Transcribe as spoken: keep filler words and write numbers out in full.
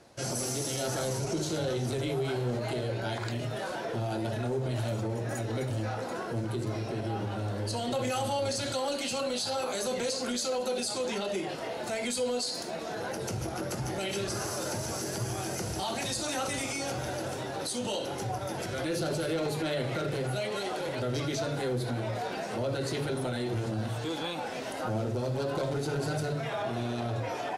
कुछ इंजरी हुई है उनके बैक में, लखनऊ में है, वो एडमिट है, उनकी जगह पे ये बंदा। So on the behalf of mister Kamal Kishore Mishra as the best producer of the disco देहाती, थैंक यू सो मच। आपने डिस्को देहाती लिखी है? सुपर। गणेश आचार्य उसमें एक्टर थे, राइट राइट, रवि किशन थे उसमें, बहुत अच्छी फिल्म बनाई उन्होंने और बहुत बहुत कॉन्ग्रेचुलेशन सर।